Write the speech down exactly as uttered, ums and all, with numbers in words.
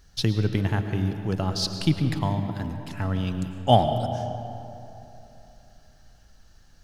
She would have been happy with us keeping calm and carrying on.